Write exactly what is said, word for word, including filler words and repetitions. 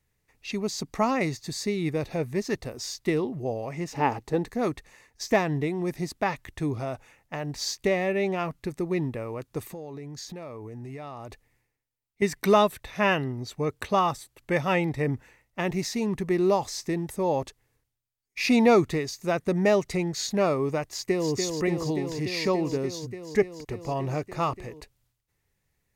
She was surprised to see that her visitor still wore his hat and coat, standing with his back to her, and staring out of the window at the falling snow in the yard. His gloved hands were clasped behind him, and he seemed to be lost in thought. She noticed that the melting snow that still, still sprinkled still, his still, shoulders still, still, dripped still, upon her still, carpet.